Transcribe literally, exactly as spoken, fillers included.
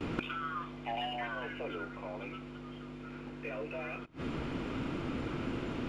Hello calling Delta